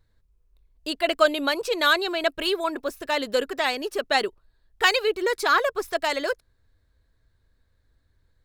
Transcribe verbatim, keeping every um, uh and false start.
ఇక్కడ కొన్ని మంచి నాణ్యమైన ప్రీ ఓన్డ్ పుస్తకాలు దొరుకుతాయని చెప్పారు కానీ వీటిలో చాలా పుస్తకాలలో